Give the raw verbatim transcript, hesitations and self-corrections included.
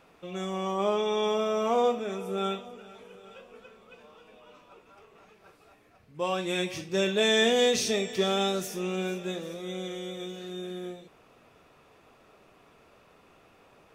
با یک دل شکسته